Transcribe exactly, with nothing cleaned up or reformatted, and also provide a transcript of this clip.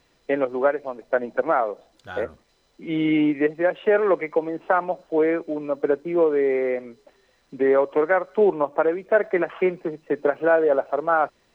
en los lugares donde están internados. Claro. ¿eh? Y desde ayer lo que comenzamos fue un operativo de, de otorgar turnos para evitar que la gente se traslade a la farmacia.